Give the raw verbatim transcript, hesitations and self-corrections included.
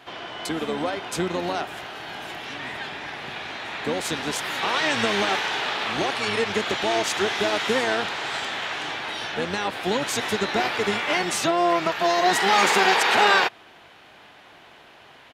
Two to the right, two to the left. Golson just eyeing the left. Lucky he didn't get the ball stripped out there. And now floats it to the back of the end zone. The ball is loose and it's caught.